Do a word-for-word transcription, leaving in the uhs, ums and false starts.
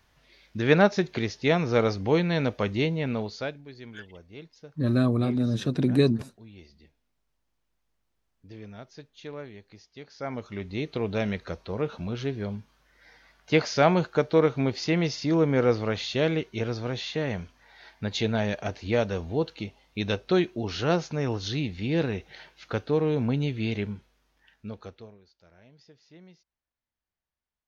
двенадцать крестьян за разбойное нападение на усадьбу землевладельца يا لا ولاد أنا شاطر в جد. уезде. двенадцать человек из тех самых людей, трудами которых мы живем. Тех самых, которых мы всеми силами развращали и развращаем, начиная от яда водки и до той ужасной лжи веры, в которую мы не верим, но которую стараемся всеми